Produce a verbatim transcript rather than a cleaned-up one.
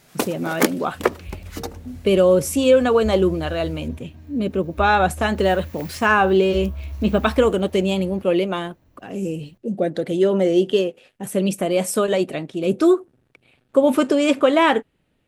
se llamaba lenguaje. Pero sí era una buena alumna realmente. Me preocupaba bastante, era responsable. Mis papás creo que no tenían ningún problema eh, en cuanto a que yo me dedique a hacer mis tareas sola y tranquila. ¿Y tú? ¿Cómo fue tu vida escolar?